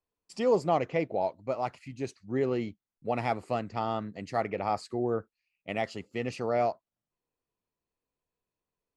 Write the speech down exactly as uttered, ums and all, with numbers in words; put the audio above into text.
still is not a cakewalk, but like if you just really want to have a fun time and try to get a high score and actually finish a route,